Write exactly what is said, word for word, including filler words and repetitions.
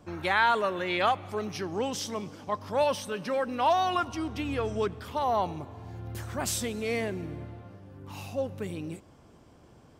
Galilee, up from Jerusalem, across the Jordan, all of Judea would come pressing in, hoping